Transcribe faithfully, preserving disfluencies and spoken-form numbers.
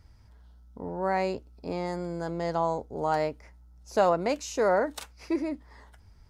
right in the middle like so. And make sure